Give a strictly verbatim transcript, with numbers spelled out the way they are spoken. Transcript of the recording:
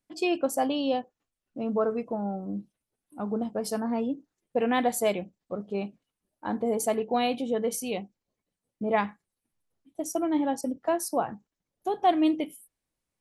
chicos, salía, me envolví con algunas personas ahí, pero nada serio, porque antes de salir con ellos yo decía, mira, esta es solo una relación casual, totalmente